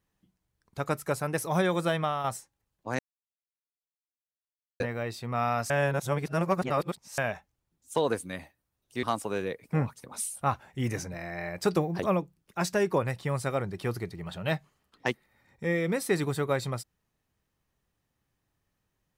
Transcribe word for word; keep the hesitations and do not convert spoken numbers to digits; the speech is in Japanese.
高塚さんです。おはようございます。おはようお願いします。えー、そうですね。急半袖で今日は来てます。うん、あ、いいですね。ちょっと、はい、あの明日以降ね気温下がるんで気をつけていきましょうね。はい。えー、メッセージご紹介します。